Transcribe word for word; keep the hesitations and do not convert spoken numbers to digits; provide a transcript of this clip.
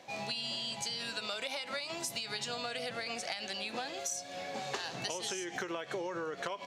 We do the Motorhead rings, the original Motorhead rings and the new ones. Uh, this also, is... you could like order a cup